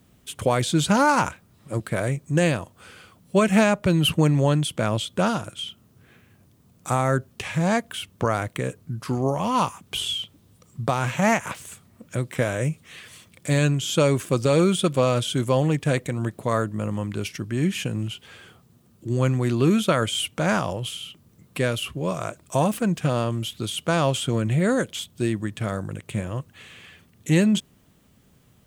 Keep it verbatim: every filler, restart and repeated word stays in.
It's twice as high. Okay. Now, what happens when one spouse dies? Our tax bracket drops by half. Okay. And so for those of us who've only taken required minimum distributions, when we lose our spouse, guess what? Oftentimes the spouse who inherits the retirement account ends